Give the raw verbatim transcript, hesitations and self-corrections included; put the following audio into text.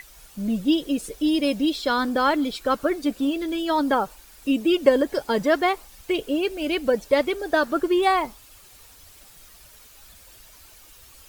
मिगी इस हीरे दी शानदार लिश्का पर जकीन नेईं औंदा! इ'दी डलक अजब ऐ ते एह् मेरे बजटै दे मताबक बी ऐ।